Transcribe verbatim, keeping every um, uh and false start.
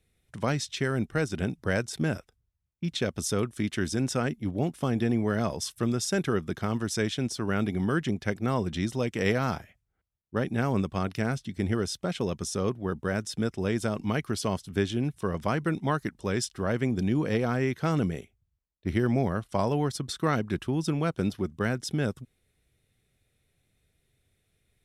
Vice Chair and President Brad Smith. Each episode features insight you won't find anywhere else from the center of the conversation surrounding emerging technologies like A I. Right now on the podcast, you can hear a special episode where Brad Smith lays out Microsoft's vision for a vibrant marketplace driving the new A I economy. To hear more, follow or subscribe to Tools and Weapons with Brad Smith.